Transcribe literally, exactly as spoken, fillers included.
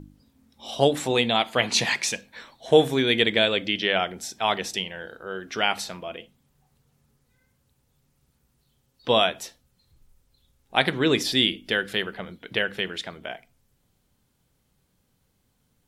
Hopefully not Frank Jackson. Hopefully they get a guy like D J Augustine or, or draft somebody. But I could really see Derek Favors coming, Derek Favors coming back.